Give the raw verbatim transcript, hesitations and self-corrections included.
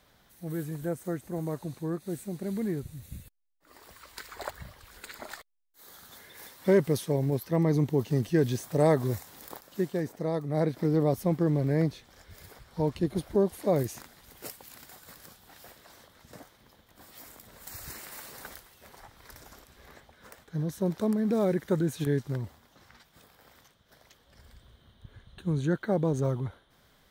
Vamos ver se a gente der sorte de trombar com porco, vai ser um trem bonito. Aí pessoal, vou mostrar mais um pouquinho aqui ó, de estrago. O que, que é estrago na área de preservação permanente? Olha o que, que os porcos fazem. Não tem noção do tamanho da área que tá desse jeito não. Que uns dias acaba as águas.